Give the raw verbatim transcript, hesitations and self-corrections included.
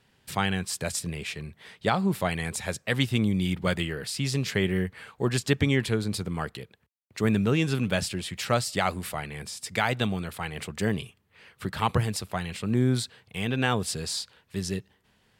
finance destination, Yahoo Finance has everything you need, whether you're a seasoned trader or just dipping your toes into the market. Join the millions of investors who trust Yahoo Finance to guide them on their financial journey. For comprehensive financial news and analysis, visit